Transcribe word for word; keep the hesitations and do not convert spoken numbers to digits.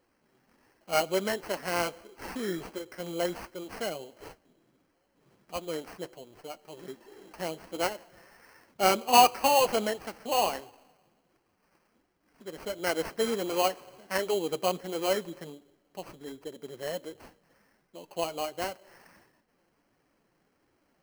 Uh, we're meant to have shoes that can lace themselves. I'm wearing slip-ons, so that probably counts for that. Um, our cars are meant to fly. You've got a certain amount of speed and the right angle with a bump in the road, you can possibly get a bit of air, but not quite like that.